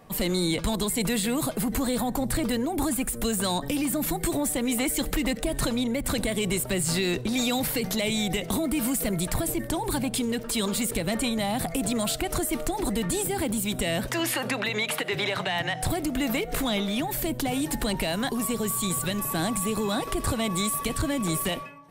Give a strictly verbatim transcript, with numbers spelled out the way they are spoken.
En famille, pendant ces deux jours, vous pourrez rencontrer de nombreux exposants et les enfants pourront s'amuser sur plus de quatre mille mètres carrés d'espace jeu. Lyon fête l'Aïd. Rendez-vous samedi trois septembre avec une nocturne jusqu'à vingt et une heures et dimanche quatre septembre de dix heures à dix-huit heures. Tous au double mixte de Villeurbanne. w w w point lyon fête laïd point com ou zéro six vingt-cinq zéro un quatre-vingt-dix quatre-vingt-dix.